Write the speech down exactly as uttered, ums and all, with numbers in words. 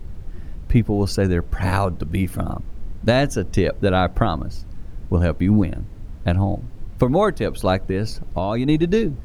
people will say they're proud to be from. That's a tip that I promise will help you win at home. For more tips like this, all you need to do